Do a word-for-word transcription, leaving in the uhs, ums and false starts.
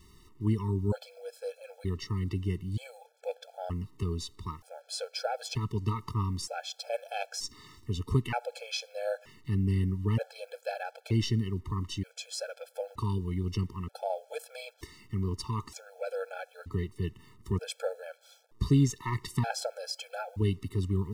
we are working with it, and we are trying to get you booked on those platforms. So travis chappell dot com slash ten x. There's a quick application there, and then right at the end of that application, it'll prompt you to set up a phone call where you'll jump on a call with me, and we'll talk through whether or not you're a great fit for this program. Please act fast on this. Do not wait, because we were